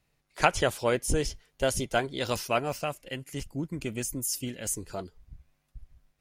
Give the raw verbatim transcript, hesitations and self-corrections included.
Katja freut sich, dass sie dank ihrer Schwangerschaft endlich guten Gewissens viel essen kann.